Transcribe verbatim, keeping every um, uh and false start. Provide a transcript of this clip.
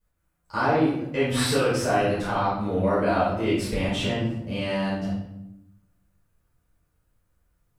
I am so excited to talk more about the expansion and